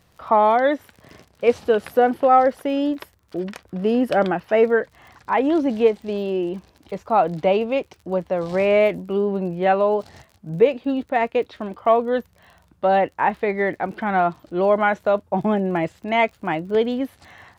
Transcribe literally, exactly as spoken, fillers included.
cars. It's the sunflower seeds. These are my favorite. I usually get the, it's called David, with the red, blue, and yellow. Big, huge package from Kroger's. But I figured I'm trying to lower myself on my snacks, my goodies.